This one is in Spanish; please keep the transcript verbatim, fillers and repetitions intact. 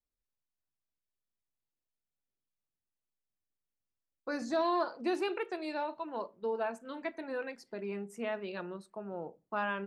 Pues yo, yo siempre he tenido como dudas, nunca he tenido una experiencia, digamos, como para